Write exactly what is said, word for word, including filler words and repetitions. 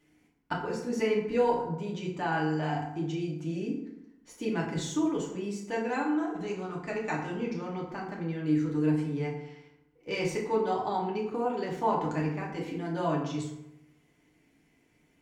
A questo esempio Digital I G T stima che solo su Instagram vengono caricate ogni giorno ottanta milioni di fotografie e secondo Omnicore le foto caricate fino ad oggi